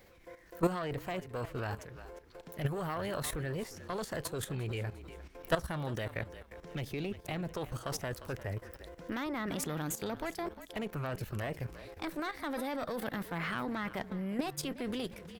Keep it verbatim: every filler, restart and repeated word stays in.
Hoe haal je de feiten boven water? En hoe haal je als journalist alles uit social media? Dat gaan we ontdekken. Met jullie en met toffe gasten uit de praktijk. Mijn naam is Laurence de Laporte. En ik ben Wouter van Dijken. En vandaag gaan we het hebben over een verhaal maken met je publiek.